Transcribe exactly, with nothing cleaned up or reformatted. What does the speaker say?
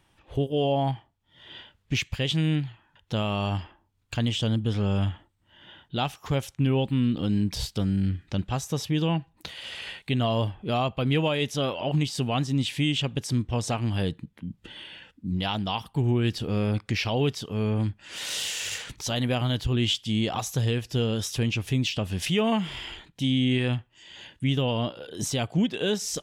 Horror besprechen. Da kann ich dann ein bisschen Lovecraft nörden und dann, dann passt das wieder. Genau, ja, bei mir war jetzt auch nicht so wahnsinnig viel. Ich habe jetzt ein paar Sachen halt ja, nachgeholt, äh, geschaut. Äh, das eine wäre natürlich die erste Hälfte Stranger Things Staffel vier, die wieder sehr gut ist,